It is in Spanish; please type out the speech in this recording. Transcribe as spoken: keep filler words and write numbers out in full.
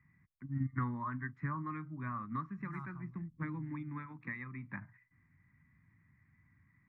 No, Undertale no lo he jugado. No sé si ahorita has visto No. un juego muy nuevo que hay ahorita.